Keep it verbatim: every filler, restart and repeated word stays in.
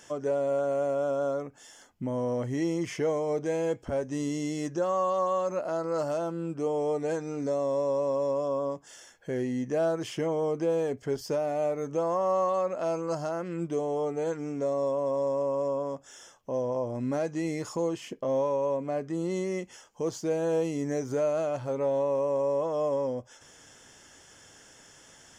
در ماهی شده پدیدار الحمدلله، حیدر شده پسردار الحمدلله. آمدی خوش آمدی حسین زهرا،